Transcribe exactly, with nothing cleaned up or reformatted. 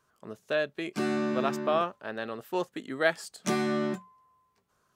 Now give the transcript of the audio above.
on the third beat, the last bar, and then on the fourth beat you rest,